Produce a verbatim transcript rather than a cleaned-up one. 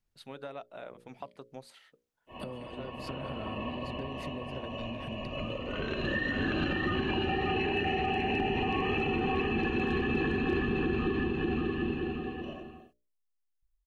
اسمه ايه ده؟ لا، في محطة مصر. اه لا بصراحة بالنسبة لي الفيل الأزرق أجمل من الحاجات دي كلها.